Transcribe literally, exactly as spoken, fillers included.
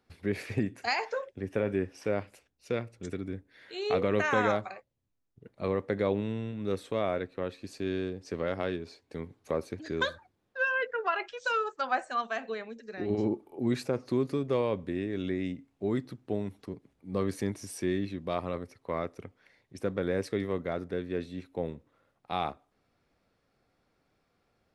Perfeito. Certo? Letra D, certo, certo, letra D. Agora eu vou Eita, pegar, agora eu vou pegar um da sua área, que eu acho que você você vai errar isso, tenho quase certeza. tomara que não, não vai ser uma vergonha muito grande. O, o Estatuto da O A B, Lei oito ponto novecentos e seis barra noventa e quatro, estabelece que o advogado deve agir com A.